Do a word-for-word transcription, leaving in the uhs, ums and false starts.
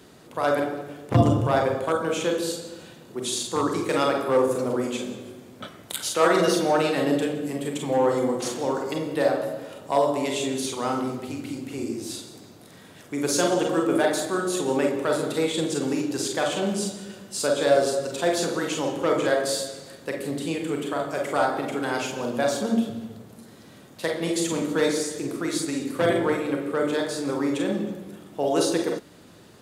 private, public-private partnerships which spur economic growth in the region. Starting this morning and into, into tomorrow, you will explore in depth all of the issues surrounding P P Ps. We've assembled a group of experts who will make presentations and lead discussions, such as the types of regional projects that continue to attra attract international investment, techniques to increase, increase the credit rating of projects in the region, holistic